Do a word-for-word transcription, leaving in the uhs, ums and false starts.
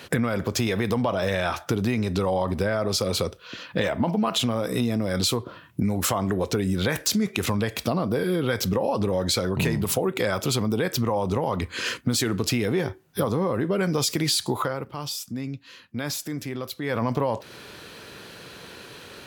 N H L på tv, de bara äter, det är inget drag där och så här, så att är man på matcherna i N H L så nog fan låter det rätt mycket från läktarna. Det är rätt bra drag så här, okej, mm. då folk äter så, men det är rätt bra drag. Men ser du på tv, ja då hör du ju varenda skridskoskär, passning, nästintill att spelarna pratar.